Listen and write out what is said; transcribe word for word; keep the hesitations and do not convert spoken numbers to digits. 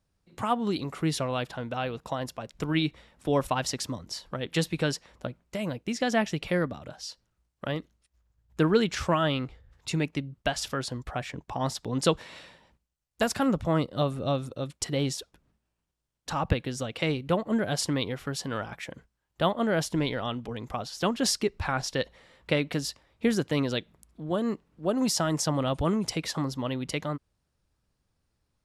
probably increase our lifetime value with clients by three, four, five, six months, right? Just because like, dang, like these guys actually care about us, right? They're really trying to make the best first impression possible. And so that's kind of the point of, of, of today's topic is like, hey, don't underestimate your first interaction. Don't underestimate your onboarding process. Don't just skip past it, okay? Because here's the thing is like, when when we sign someone up, when we take someone's money, we take on